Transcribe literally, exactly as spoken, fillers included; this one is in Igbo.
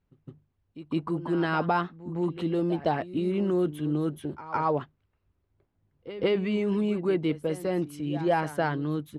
ikuku na-agba bụ kilomita iri na otu n'otu awa, ebe ihu igwe dị pasentị iri asaa na otu